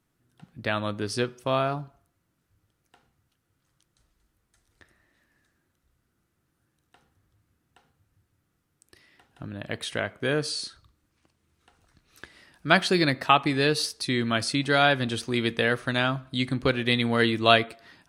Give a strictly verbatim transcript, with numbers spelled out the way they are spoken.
Download the zip file. I'm going to extract this. I'm actually going to copy this to my C drive and just leave it there for now. You can put it anywhere you'd like.